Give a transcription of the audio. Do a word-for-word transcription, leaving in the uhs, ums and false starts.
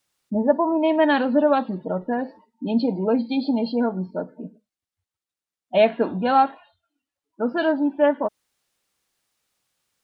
Nezapomínejme na rozhodovací proces, jenž je důležitější než jeho výsledky. A jak to udělat? To se dozvíte v